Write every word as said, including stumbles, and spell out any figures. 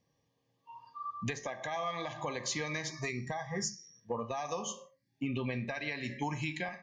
Destacaban las colecciones de encajes, bordados, indumentaria litúrgica